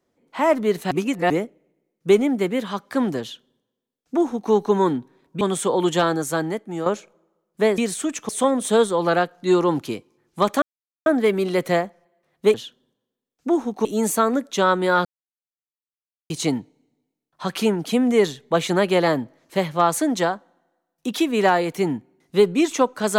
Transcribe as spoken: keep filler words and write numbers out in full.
Her bir bilgi gibi benim de bir hakkımdır. Bu hukukumun bir konusu olacağını zannetmiyor ve bir suç son söz olarak diyorum ki, vatan ve millete ve bu hukuk insanlık camiası için hakim kimdir başına gelen fehvasınca iki vilayetin ve birçok kaza